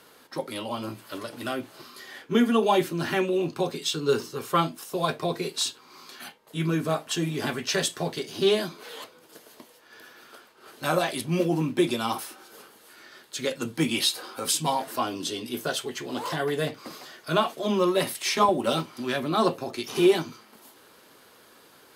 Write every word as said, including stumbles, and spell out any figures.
drop me a line and, and let me know. Moving away from the hand warming pockets and the, the front thigh pockets, you move up to, you have a chest pocket here. Now that is more than big enough to get the biggest of smartphones in, if that's what you want to carry there. And up on the left shoulder we have another pocket here,